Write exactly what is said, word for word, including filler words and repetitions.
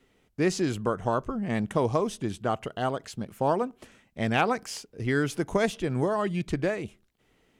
This is Bert Harper, and co-host is Doctor Alex McFarland. And Alex, here's the question. Where are you today?